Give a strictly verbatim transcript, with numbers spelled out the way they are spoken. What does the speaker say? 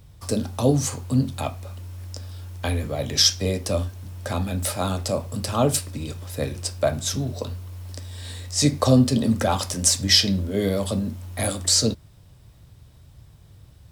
Dann auf und ab. Eine Weile später kam mein Vater und half Bierfeld beim Suchen. Sie konnten im Garten zwischen Möhren, Erbsen